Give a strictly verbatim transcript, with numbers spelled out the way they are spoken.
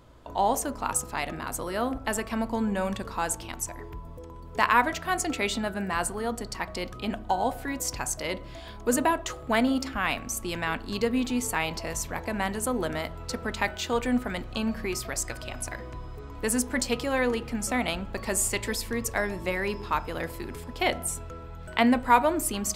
also classified imazalil as a chemical known to cause cancer. The average concentration of imazalil detected in all fruits tested was about twenty times the amount E W G scientists recommend as a limit to protect children from an increased risk of cancer. This is particularly concerning because citrus fruits are a very popular food for kids. And the problem seems